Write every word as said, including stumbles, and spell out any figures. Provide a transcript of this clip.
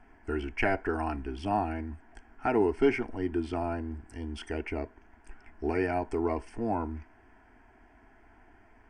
There's a chapter on design, how to efficiently design in SketchUp, lay out the rough form,